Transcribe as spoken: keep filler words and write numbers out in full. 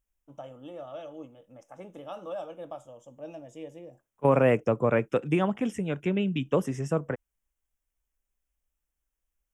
Puta, hay un lío. A ver, uy, me, me estás intrigando, ¿eh? A ver qué pasó. Sorpréndeme, sigue, sigue. Correcto, correcto. Digamos que el señor que me invitó sí se sorprendió.